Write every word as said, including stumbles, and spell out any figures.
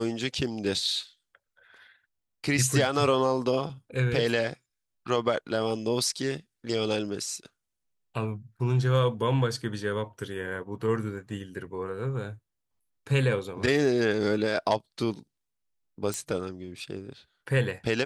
oyuncu kimdir? Cristiano İpucu. Ronaldo, Evet. Pele, Robert Lewandowski, Lionel Messi. Abi bunun cevabı bambaşka bir cevaptır ya. Bu dördü de değildir bu arada da. Pele o zaman. Değil mi? Öyle Abdul basit adam gibi bir şeydir. Pele. Pele